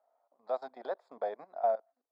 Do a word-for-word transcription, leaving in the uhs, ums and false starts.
das sind die letzten beiden. Äh,